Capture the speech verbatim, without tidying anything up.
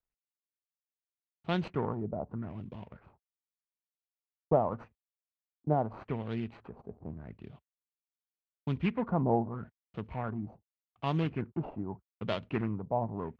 Fun story about the Melon Ballers. Well, it's not a story, it's just a thing I do. When people come over for parties, I'll make an issue about getting the bottle opener